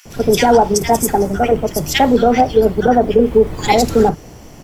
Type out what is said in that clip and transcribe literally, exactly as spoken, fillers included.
potencjału administracji samorządowej poprzez przebudowę i rozbudowę budynku aresztu na